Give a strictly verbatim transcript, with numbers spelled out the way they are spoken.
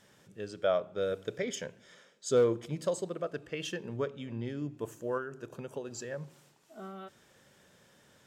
is about the, the patient. So can you tell us a little bit about the patient and what you knew before the clinical exam? Uh,